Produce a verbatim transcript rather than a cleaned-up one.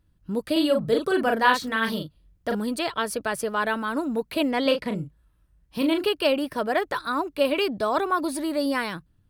मूंखे इहो बिल्कुलु बर्दाश्त नाहे त मुंहिंजे आसे-पासे वारा माण्हू मूंखे न लेखनि। हिननि खे कहिड़ी ख़बर त आउं कहिड़े दौर मां गुज़री रही आहियां।